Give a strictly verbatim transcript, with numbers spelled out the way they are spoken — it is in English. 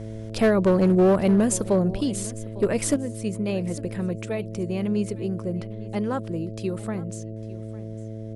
Terrible in war and merciful in peace, your Excellency's name has become a dread to the enemies of England and lovely to your friends.